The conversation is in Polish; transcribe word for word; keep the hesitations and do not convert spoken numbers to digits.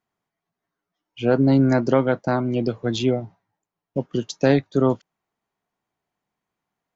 "Żadna inna droga tam nie dochodziła, oprócz tej, którą